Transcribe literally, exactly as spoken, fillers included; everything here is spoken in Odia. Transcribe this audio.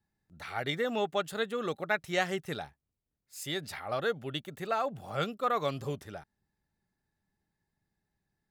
ଧାଡ଼ିରେ ମୋ' ପଛରେ ଯୋଉ ଲୋକଟା ଠିଆ ହେଇଥିଲା, ସିଏ ଝାଳରେ ବୁଡ଼ିକି ଥିଲା ଆଉ ଭୟଙ୍କର ଗନ୍ଧଉଥିଲା ।